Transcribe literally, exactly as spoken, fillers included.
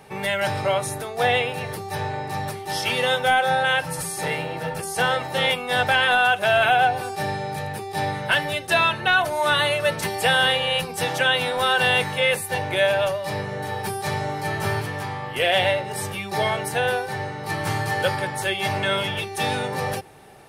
There across the way, she done got a lot to say, but there's something about her, and you don't know why, but you're dying to try. You wanna kiss the girl. Yes, you want her. Look at her, you know you do.